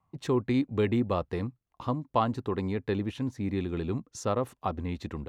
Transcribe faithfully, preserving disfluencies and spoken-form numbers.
Chhoti buddy Baatein, ഹം പാഞ്ച് തുടങ്ങിയ television സീരിയലുകളിലും Saraf അഭിനയിച്ചിട്ടുണ്ട്.